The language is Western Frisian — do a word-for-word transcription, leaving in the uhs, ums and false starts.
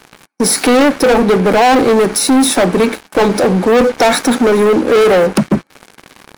De skea troch de brân yn de tsiisfabryk komt op goed tachtich miljoen euro.